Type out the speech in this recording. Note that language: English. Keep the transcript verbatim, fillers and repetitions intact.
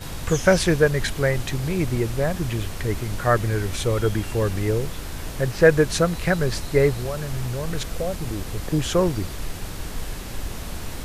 The professor then explained to me the advantages of taking carbonate of soda before meals, and said that some chemist gave one an enormous quantity for two soldi.